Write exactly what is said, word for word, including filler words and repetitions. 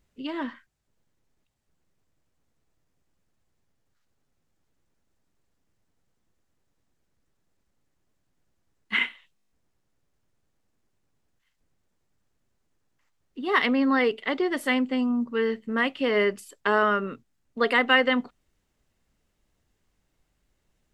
Yeah. Yeah, I mean, like I do the same thing with my kids. Um, like I buy them